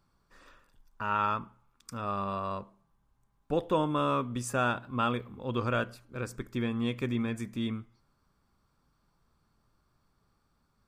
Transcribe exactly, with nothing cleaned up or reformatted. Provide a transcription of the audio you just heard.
A potom by sa mali odohrať, respektíve niekedy medzi tým